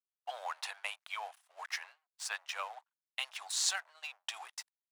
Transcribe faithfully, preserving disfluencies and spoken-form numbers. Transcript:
born to make your fortune," said Joe, "and you'll certainly do it.